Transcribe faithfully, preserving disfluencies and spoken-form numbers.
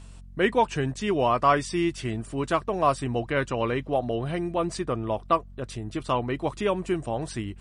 美國全駐華大使前負責東亞事務嘅助理國務卿溫斯頓洛德日前接受美國之音專訪時，